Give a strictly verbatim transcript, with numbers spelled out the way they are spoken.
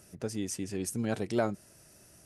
Sí, sí, se viste muy arreglado.